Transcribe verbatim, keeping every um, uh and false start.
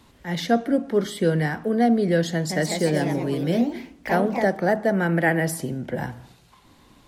Això proporciona una millor sensació de moviment que un teclat de membrana simple.